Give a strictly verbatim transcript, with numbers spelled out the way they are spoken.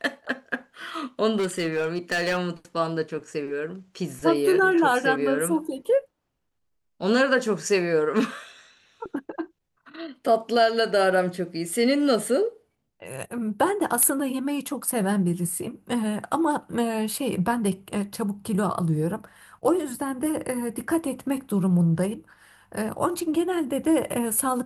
Onu da seviyorum. İtalyan mutfağını da çok seviyorum. Pizzayı Tatlılarla çok aran nasıl seviyorum. peki? Onları da çok seviyorum. Tatlarla da aram çok iyi. Senin nasıl? Ee, Ben de aslında yemeği çok seven birisiyim. Ee, ama e, şey ben de e, çabuk kilo alıyorum. O yüzden de e, dikkat etmek durumundayım. Ee, Onun için genelde de e, sağlıklı